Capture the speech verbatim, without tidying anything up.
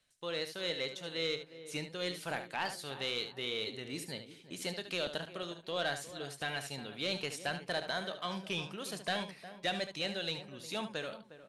Por eso el hecho de, siento el fracaso de, de, de Disney, y siento que otras productoras lo están haciendo bien, que están tratando, aunque incluso están ya metiendo la inclusión, pero